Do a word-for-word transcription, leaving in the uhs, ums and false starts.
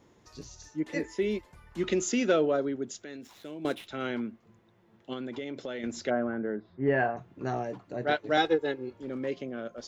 Just you can it, see you can see though why we would spend so much time on the gameplay in Skylanders. Yeah, no, I, I ra- rather than you know making a, a